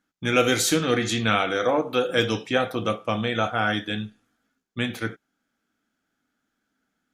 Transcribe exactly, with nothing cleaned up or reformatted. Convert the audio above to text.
Nella versione originale Rod è doppiato da Pamela Hayden, mentre